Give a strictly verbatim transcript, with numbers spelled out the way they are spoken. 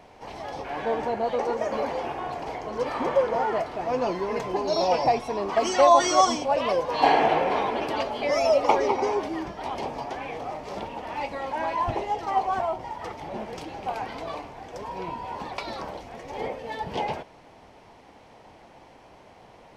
All of a sudden, other little, the little people love that thing. I know, you're and put little vacation and they never sit and play with it. They get carried anywhere you go. Hi, girls. Wait a minute. Keep quiet.